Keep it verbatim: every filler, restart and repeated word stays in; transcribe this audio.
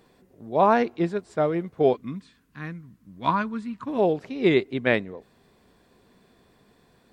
Why is it so important, and why was he called here Emmanuel?